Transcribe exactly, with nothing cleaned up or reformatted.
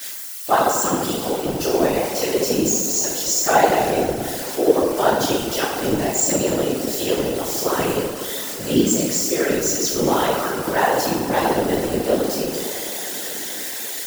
But some people enjoy activities such as skydiving or bungee jumping that simulate the feeling of flying. These experiences rely on gratitude rather than the ability